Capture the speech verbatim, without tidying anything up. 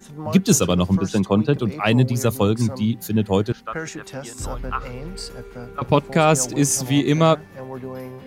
gibt es aber noch ein bisschen Content und eine dieser Folgen, die findet heute statt. Der Podcast ist wie immer